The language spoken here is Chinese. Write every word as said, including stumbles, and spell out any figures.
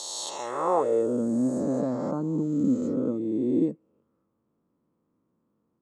山东省